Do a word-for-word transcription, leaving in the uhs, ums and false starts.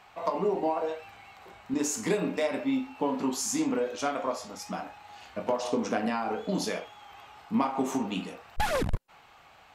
Ao meu Amora, nesse grande derby contra o Sesimbra já na próxima semana. Aposto que vamos ganhar um zero. Marca o Formiga.